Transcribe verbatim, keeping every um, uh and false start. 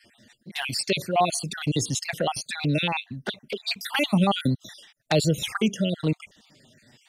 you know, Steph Rice is doing this and Steph Rice is doing that. But, but you came home as a three-time Olympic